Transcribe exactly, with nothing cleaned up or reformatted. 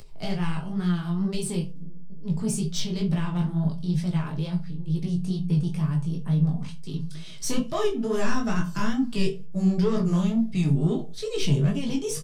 era una, un mese in cui si celebravano i Feralia, quindi i riti dedicati ai morti. Se poi durava anche un giorno in più, si diceva che le discoteche